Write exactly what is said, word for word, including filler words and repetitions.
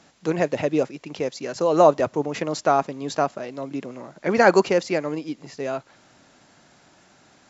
don't have the habit of eating K F C. Uh. So a lot of their promotional stuff and new stuff I normally don't know. Uh. Every time I go K F C, I normally eat is their